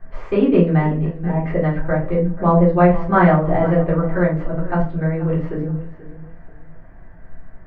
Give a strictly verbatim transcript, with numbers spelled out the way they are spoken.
"Saving men," Maxineff corrected, while his wife smiled as at the recurrence of a customary witticism.